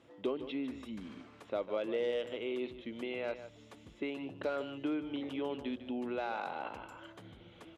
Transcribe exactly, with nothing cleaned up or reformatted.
Don Jay-Z, sa valeur est estimée à cinquante-deux millions de dollars.